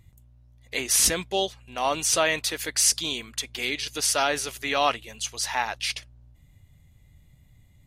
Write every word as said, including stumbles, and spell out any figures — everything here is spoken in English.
A simple, non-scientific scheme to gauge the size of the audience was hatched.